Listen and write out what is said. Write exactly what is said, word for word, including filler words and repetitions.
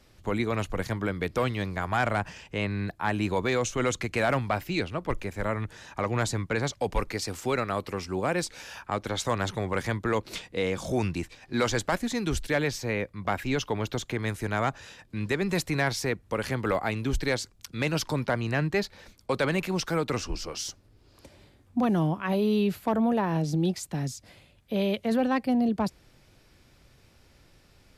polígonos, por ejemplo, en Betoño, en Gamarra, en Aligobeo, suelos que quedaron vacíos, ¿no? Porque cerraron algunas empresas o porque se fueron a otros lugares, a otras zonas, como por ejemplo eh, Jundiz. Los espacios industriales eh, vacíos, como estos que mencionaba, ¿deben destinarse, por ejemplo, a industrias menos contaminantes o también hay que buscar otros usos? Bueno, hay fórmulas mixtas. Eh, es verdad que en el pasado